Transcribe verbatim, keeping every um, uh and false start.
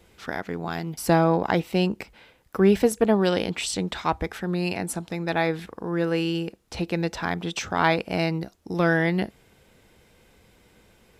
for everyone. So I think grief has been a really interesting topic for me and something that I've really taken the time to try and learn